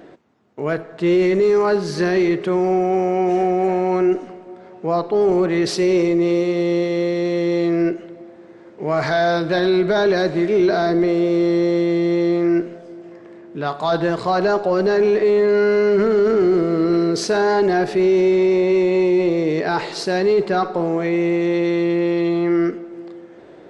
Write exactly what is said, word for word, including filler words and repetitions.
والتين والزيتون وطور سينين وهذا البلد الأمين لقد خلقنا الإنسان في أحسن تقويم